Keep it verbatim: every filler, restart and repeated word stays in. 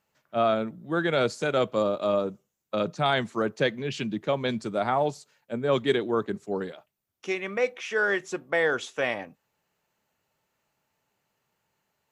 Uh, we're going to set up a, a, a time for a technician to come into the house, and they'll get it working for you. Can you make sure it's a Bears fan?